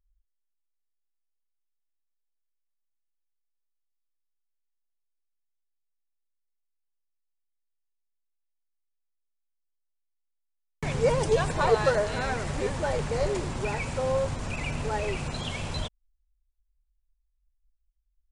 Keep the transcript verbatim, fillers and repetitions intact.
Yeah, he's hyper. He's like, they wrestle, like,